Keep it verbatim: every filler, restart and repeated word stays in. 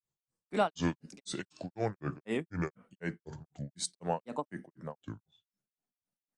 külalised sekkujoonidega jäid tunnistama ja kohvikuid nautima.